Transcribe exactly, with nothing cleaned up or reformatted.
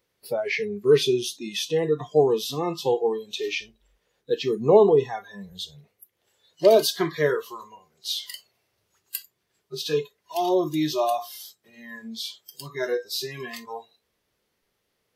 fashion versus the standard horizontal orientation that you would normally have hangers in. Let's compare for a moment. Let's take all of these off and look at it at the same angle.